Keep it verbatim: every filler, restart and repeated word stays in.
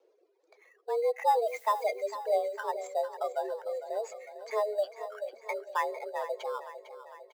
When the colleague started displaying concerns over her business, Tan made her quit and find another job.